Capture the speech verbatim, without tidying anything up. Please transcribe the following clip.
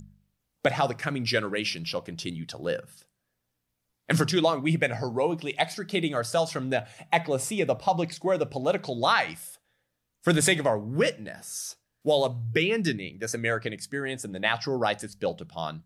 but how the coming generation shall continue to live. And for too long, we have been heroically extricating ourselves from the ecclesia, the public square, the political life, for the sake of our witness, while abandoning this American experience and the natural rights it's built upon